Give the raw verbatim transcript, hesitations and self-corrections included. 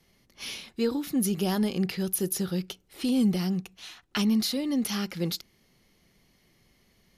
Wir rufen Sie gerne in Kürze zurück. Vielen Dank. Einen schönen Tag wünscht